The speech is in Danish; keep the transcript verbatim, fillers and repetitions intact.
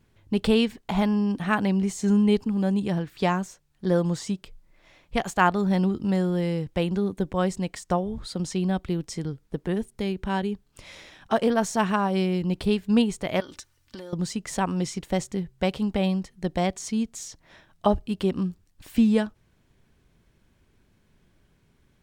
Nick Cave, han har nemlig siden nitten nioghalvfjerds lavet musik. Her startede han ud med øh, bandet The Boys Next Door, som senere blev til The Birthday Party. Og ellers så har øh, Nick Cave mest af alt lavet musik sammen med sit faste backing band, The Bad Seeds, op igennem fire